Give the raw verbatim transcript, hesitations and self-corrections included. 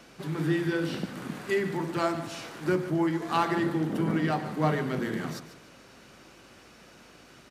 Medidas importantes de apoio à agricultura e à pecuária madeirense.